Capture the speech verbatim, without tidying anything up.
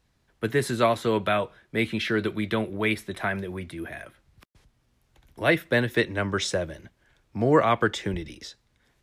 But this is also about making sure that we don't waste the time that we do have. Life benefit number seven, more opportunities.